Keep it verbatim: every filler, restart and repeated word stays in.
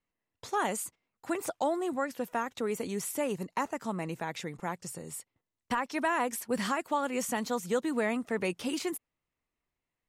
Plus, Quince only works with factories that use safe and ethical manufacturing practices. Pack your bags with high-quality essentials you'll be wearing for vacations.